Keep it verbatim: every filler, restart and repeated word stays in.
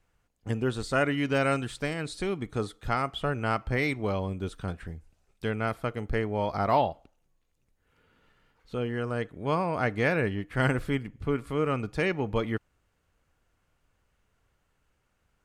And there's a side of you that understands too, because cops are not paid well in this country. They're not fucking paid well at all. So you're like, well, I get it. You're trying to feed, put food on the table, but you're